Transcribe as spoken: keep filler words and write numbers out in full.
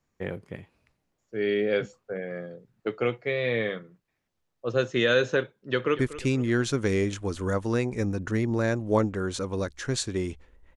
Ok. Sí, este, yo creo que, o sea, sí ha de ser, yo creo que, Fifteen years of age was reveling in the dreamland wonders of electricity